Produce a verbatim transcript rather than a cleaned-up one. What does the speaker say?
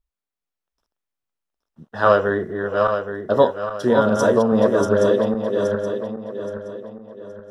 However, you're, however, I've, to be honest, I've only ever read